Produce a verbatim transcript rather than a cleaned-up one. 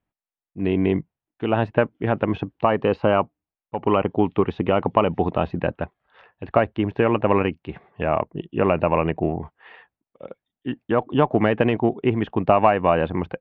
niin, niin kyllähän sitä ihan tämmöisessä taiteessa ja populaarikulttuurissakin aika paljon puhutaan sitä, että, että kaikki ihmiset on jollain tavalla rikki ja jollain tavalla niin kuin, joku meitä niin kuin ihmiskuntaa vaivaa ja semmoista